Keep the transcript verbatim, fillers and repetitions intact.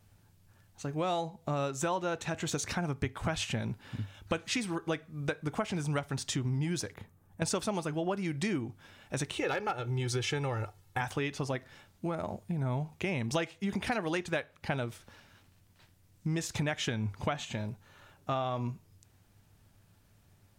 It's like, well, uh, Zelda, Tetris, that's kind of a big question. Mm. But she's re- like, the, the question is in reference to music. And so if someone's like, well, what do you do? As a kid, I'm not a musician or an athlete. So it's like, well, you know, games. Like, you can kind of relate to that kind of misconnection question. Um,